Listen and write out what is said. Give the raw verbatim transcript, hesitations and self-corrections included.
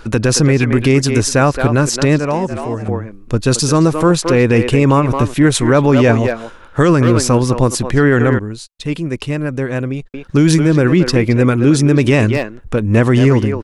But the decimated brigades of the South could not stand at all before him. But just as on the first day they came on with the fierce rebel yell, hurling themselves upon superior numbers, taking the cannon of their enemy, losing them and retaking them and losing them again, but never yielding.